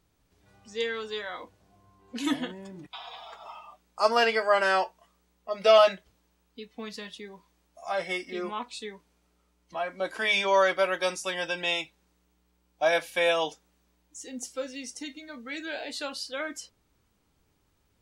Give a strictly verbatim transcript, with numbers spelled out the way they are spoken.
Zero, zero. I'm letting it run out. I'm done. He points at you. I hate you. He mocks you. My McCree, you are a better gunslinger than me. I have failed. Since Fuzzy's taking a breather, I shall start.